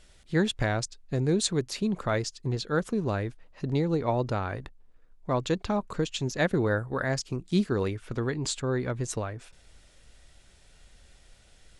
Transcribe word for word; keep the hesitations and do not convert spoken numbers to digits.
Years passed, and those who had seen Christ in his earthly life had nearly all died, while Gentile Christians everywhere were asking eagerly for the written story of his life.